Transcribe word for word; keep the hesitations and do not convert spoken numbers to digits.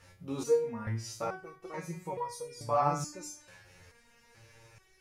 dos animais, tá? Então traz informações básicas